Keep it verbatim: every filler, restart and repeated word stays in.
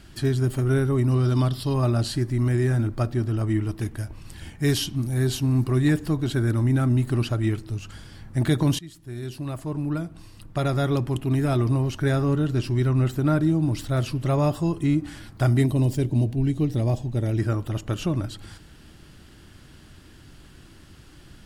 seis de febrero y nueve de marzo a las siete y media en el patio de la biblioteca. Es, es un proyecto que se denomina Micros Abiertos. ¿En qué consiste? Es una fórmula para dar la oportunidad a los nuevos creadores de subir a un escenario, mostrar su trabajo y también conocer como público el trabajo que realizan otras personas.